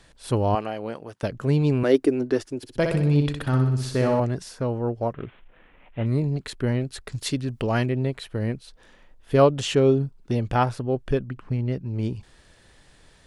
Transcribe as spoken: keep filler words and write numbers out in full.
So on I went with that gleaming lake in the distance beckoning me to come and sail on its silver waters. And inexperience, conceited, blind inexperience, failed to show the impassable pit between it and me.